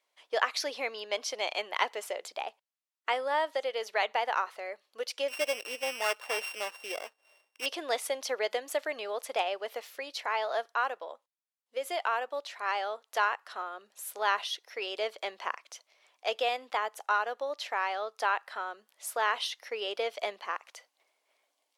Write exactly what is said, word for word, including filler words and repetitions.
You'll actually hear me mention it in the episode today. I love that it is read by the author, which gives it an even more personal feel. You can listen to Rhythms of Renewal today with a free trial of Audible. Visit audibletrial.com slash creative impact. Again, that's audibletrial.com slash creative impact.